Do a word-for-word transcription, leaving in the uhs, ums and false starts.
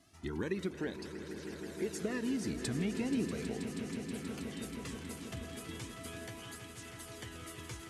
You're ready to print. It's that easy to make any label.